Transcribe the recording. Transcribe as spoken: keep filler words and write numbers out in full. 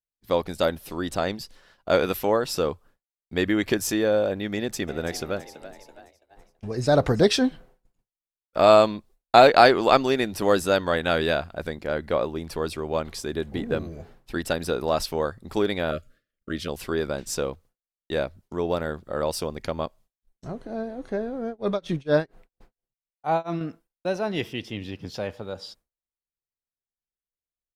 Vulcan's down three times out of the four, so maybe we could see a, a new MENA team at the next event. Well, is that a prediction? Um, I, I, I'm leaning towards them right now, yeah. I think I got to lean towards Row one because they did beat Ooh. them three times out of the last four, including a Regional three event, so yeah, Row one are, are also on the come up. Okay, okay, all right. What about you, Jack? Um, there's only a few teams you can say for this.